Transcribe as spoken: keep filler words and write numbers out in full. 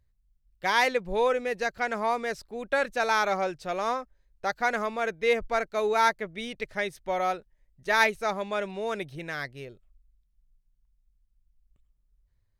काल्हि भोरमे जखन हम स्कूटर चला रहल छलहुँ तखन हमर देह पर कौआक बीट खसि पड़ल जाहिसँ हमर मोन घिना गेल।